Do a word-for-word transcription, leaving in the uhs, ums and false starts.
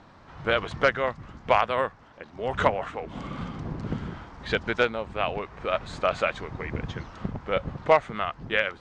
but it was bigger, badder, and more colourful. Except they didn't have that loop. That's that's actually quite bitching. But apart from that, yeah, it was